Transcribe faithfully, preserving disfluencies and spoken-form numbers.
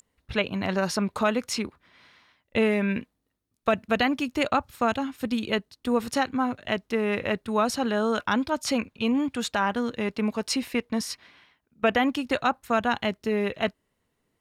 plan, eller som kollektiv. Øhm, hvordan gik det op for dig? Fordi at du har fortalt mig, at, øh, at du også har lavet andre ting, inden du startede øh, Demokratifitness. Hvordan gik det op for dig, at, øh, at